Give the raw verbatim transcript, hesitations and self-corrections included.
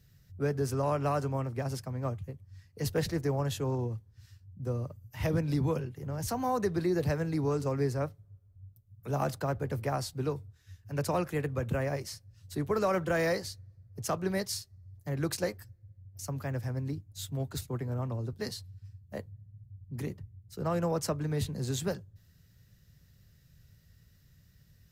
where there's a large, large amount of gases coming out, right? Especially if they want to show the heavenly world, you know. And somehow they believe that heavenly worlds always have a large carpet of gas below. And that's all created by dry ice. So you put a lot of dry ice, it sublimates, and it looks like some kind of heavenly smoke is floating around all the place, right? Great. So now you know what sublimation is as well.